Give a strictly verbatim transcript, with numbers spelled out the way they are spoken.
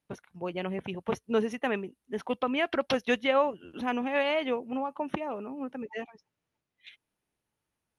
pues Camboya no se fijó, pues no sé si también es culpa mía, pero pues yo llevo, o sea, no se ve, yo, uno va confiado, ¿no? Uno también deja